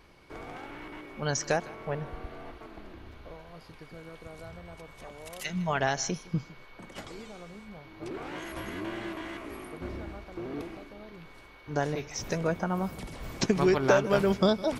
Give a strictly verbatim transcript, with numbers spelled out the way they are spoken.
Una Scar, bueno. Oh, si te sale otra, dámela por favor. Es mora, sí. Sí, da lo mismo. Dale, que si tengo esta nomás. Tengo esta arma nomás.